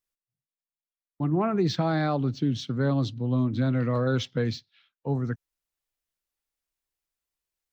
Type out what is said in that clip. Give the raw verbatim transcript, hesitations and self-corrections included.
When one of these high-altitude surveillance balloons entered our airspace over the